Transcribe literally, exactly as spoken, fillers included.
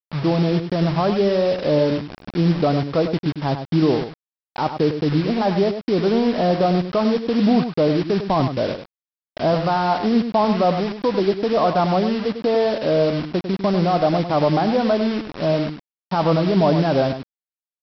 دونیشن های این دانشگاهی که توی هستی رو افرستادی. این قضیه چیه؟ ببین دانشگاه یه سری بورس داره، یه سری فاند داره و این فاند و بورس رو به یه سری آدمایی میده که فکر می‌کنه اینا آدمای توانمندی هستن ولی توانایی مالی ندارن.